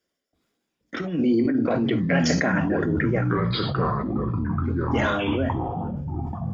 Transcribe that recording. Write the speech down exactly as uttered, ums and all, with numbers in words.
พรุ่งนี้มันวันหยุดราชการนะรู้หรือยังยาวด้วย